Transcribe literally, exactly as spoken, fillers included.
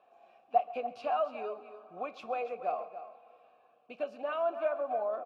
that can tell you which way to go. Because now and forevermore,